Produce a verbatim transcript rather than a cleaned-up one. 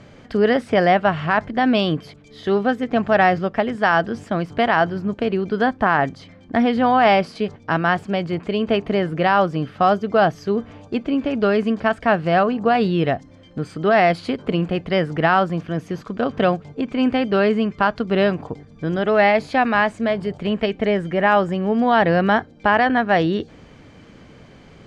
A temperatura se eleva rapidamente. Chuvas e temporais localizados são esperados no período da tarde. Na região oeste, a máxima é de trinta e três graus em Foz do Iguaçu e trinta e dois em Cascavel e Guaíra. No sudoeste, trinta e três graus em Francisco Beltrão e trinta e dois em Pato Branco. No noroeste, a máxima é de trinta e três graus em Umuarama, Paranavaí